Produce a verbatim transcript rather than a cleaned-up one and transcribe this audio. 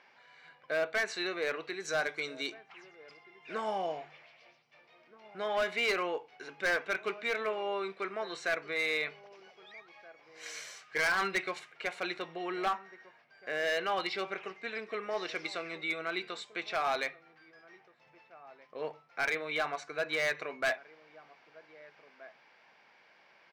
Eh, penso di dover utilizzare quindi... No! No, è vero! Per, per colpirlo in quel modo serve... Grande che, ho, che ha fallito bolla. Eh, no, dicevo, per colpirlo in quel modo c'è bisogno di un alito speciale. Oh, arrivo Yamask da dietro, beh.